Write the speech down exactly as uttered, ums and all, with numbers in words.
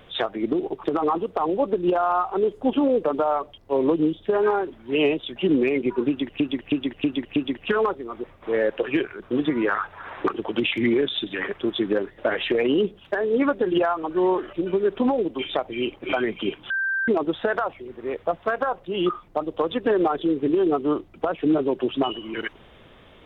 샤비도 제가 아주 당고들이야 아니 구성 단다 로니스나 예 시키는 게 그리지 기지 기지 기지 기지 정하지 가지고 예 도저 무지야 아주 그도 쉬에 쓰제 도저지 쉬이 아니 이것들이야 아주 인근에 투몽도 샤비 안에기 아주 세다시들이 다 세다지 단도 도지대 마신 그냥 아주 다 신나도 도스나도